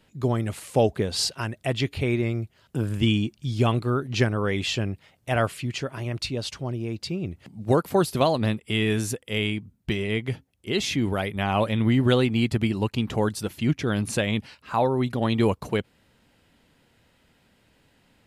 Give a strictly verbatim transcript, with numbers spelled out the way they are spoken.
going to focus on educating the younger generation at our future I M T S twenty eighteen. Workforce development is a big issue right now, and we really need to be looking towards the future and saying, how are we going to equip